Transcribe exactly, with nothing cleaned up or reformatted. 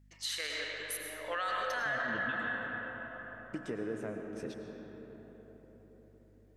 Şey yapıyorsun ya. Orangutan her Bir kere de sen seç.